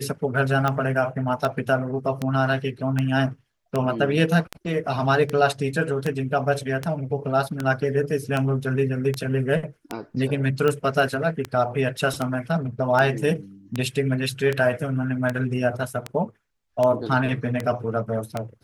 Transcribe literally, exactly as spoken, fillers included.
सबको घर जाना पड़ेगा, आपके माता पिता लोगों का फोन आ रहा है कि क्यों नहीं आए। तो मतलब ये था कि हमारे क्लास टीचर जो थे जिनका बच गया था उनको क्लास में ला के देते, इसलिए हम लोग जल्दी जल्दी चले गए। अच्छा। लेकिन मित्रों से पता चला कि काफी अच्छा समय था, मतलब आए थे हम्म, डिस्ट्रिक्ट मजिस्ट्रेट आए थे, उन्होंने मेडल दिया था सबको और खाने बिल्कुल। पीने का पूरा व्यवस्था